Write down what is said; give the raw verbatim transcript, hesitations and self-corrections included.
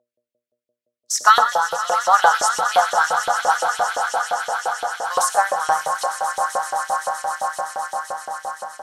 Skandal moral Oscar